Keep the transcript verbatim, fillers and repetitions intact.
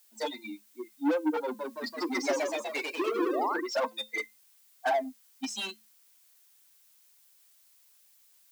telling you, you, you don't know what you're supposed to be yourself in a pit. Um, you see,